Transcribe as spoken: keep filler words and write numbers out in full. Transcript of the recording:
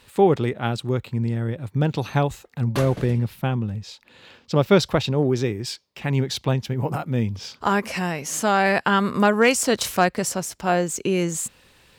forwardly as working in the area of mental health and well-being of families. So my first question always is, can you explain to me what that means? Okay, so um, my research focus, I suppose, is